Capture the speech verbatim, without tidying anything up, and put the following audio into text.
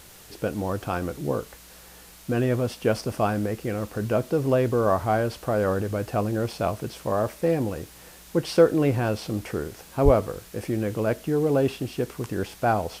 spent more time at work. Many of us justify making our productive labor our highest priority by telling ourselves it's for our family, which certainly has some truth. However, if you neglect your relationships with your spouse